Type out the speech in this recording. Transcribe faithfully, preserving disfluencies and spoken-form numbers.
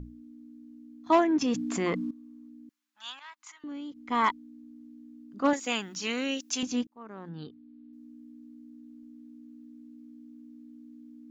本日にがつむいかごぜんじゅういちじ頃に